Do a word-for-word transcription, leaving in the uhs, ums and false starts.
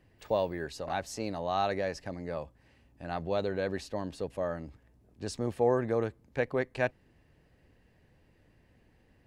twelve years, so I've seen a lot of guys come and go, and I've weathered every storm so far, and just move forward, go to Pickwick, catch.